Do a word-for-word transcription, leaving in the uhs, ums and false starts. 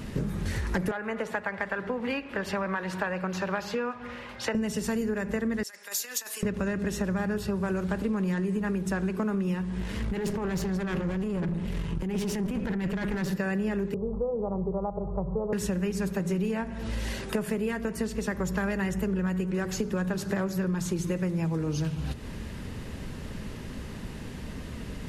Actualment està tancat al públic pel seu mal estat de conservació, sent necessari dur a terme les actuacions a fi de poder preservar el seu valor patrimonial i dinamitzar l'economia de les poblacions de la rodalia. En aquest sentit, permetrà que la ciutadania l'utilitzi i garantirà la prestació dels serveis d'hostatgeria que oferia a tots els que s'acostaven a aquest emblemàtic lloc situat als peus del massís de Penyagolosa.